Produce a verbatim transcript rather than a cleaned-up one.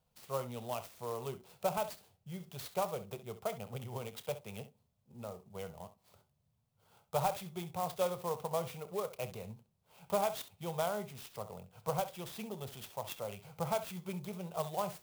thrown your life for a loop. Perhaps you've discovered that you're pregnant when you weren't expecting it. No, we're not. Perhaps you've been passed over for a promotion at work again. Perhaps your marriage is struggling. Perhaps your singleness is frustrating. Perhaps you've been given a life